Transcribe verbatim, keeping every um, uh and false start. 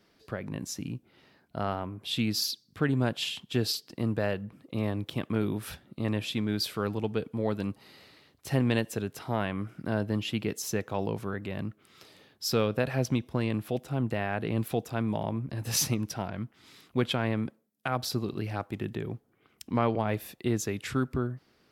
pregnancy. Um, she's pretty much just in bed and can't move. And if she moves for a little bit more than ten minutes at a time, uh, then she gets sick all over again. So that has me playing full-time dad and full-time mom at the same time, which I am absolutely happy to do. My wife is a trooper.